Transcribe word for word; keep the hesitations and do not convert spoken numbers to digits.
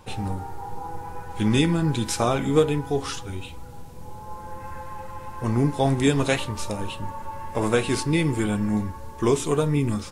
Kino. Wir nehmen die Zahl über den Bruchstrich. Und nun brauchen wir ein Rechenzeichen. Aber welches nehmen wir denn nun? Plus oder Minus?